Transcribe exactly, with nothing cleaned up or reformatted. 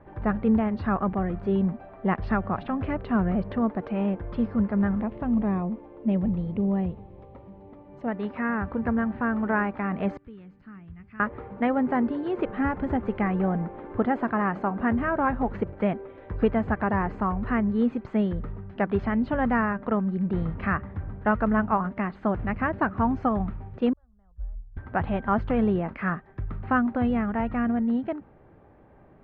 จากดินแดนชาวอบอริจินและชาวเกาะช่องแคบทอร์เรสทั่วประเทศที่คุณกำลังรับฟังเราในวันนี้ด้วยสวัสดีค่ะคุณกำลังฟังรายการ เอส บี เอส ไทยนะคะในวันจันทร์ที่ยี่สิบห้าพฤศจิกายนพุทธศักราชสองพันห้าร้อยหกสิบเจ็ดคริสตศักราชสองพันยี่สิบสี่กับดิฉันชลดากรมยินดีค่ะเรากำลังออกอากาศสดนะคะจากห้องส่งที่เมืองเมลเบิร์นประเทศออสเตรเลียค่ะฟังตัวอย่างรายการวันนี้กัน